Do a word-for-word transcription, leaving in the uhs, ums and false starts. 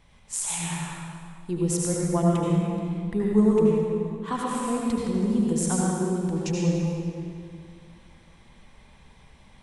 Sarah, he whispered, wondering, bewildered, half afraid to believe this unbelievable joy.